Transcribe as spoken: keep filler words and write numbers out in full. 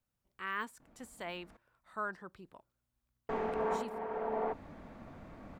ask to save her and her people. She